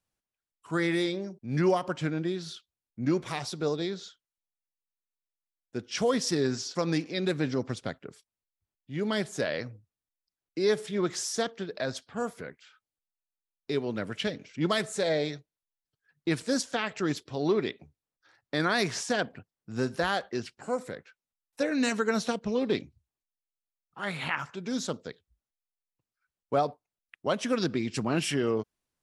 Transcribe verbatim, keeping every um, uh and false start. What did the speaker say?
creating new opportunities, new possibilities. The choice is from the individual perspective. You might say, if you accept it as perfect, it will never change. You might say, if this factory is polluting and I accept that that is perfect, they're never going to stop polluting. I have to do something. Well, why don't you go to the beach and why don't you